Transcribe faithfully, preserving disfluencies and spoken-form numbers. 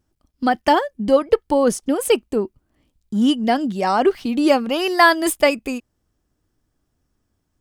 ಮತ್ತ ದೊಡ್ಡ್ ಪೋಸ್ಟ್‌ನೂ ಸಿಕ್ತು. ಈಗ್ ನಂಗ್ ಯಾರೂ ಹಿಡಿಯವ್ರೇ ಇಲ್ಲ ಅನ್ನಸ್ತೈತಿ.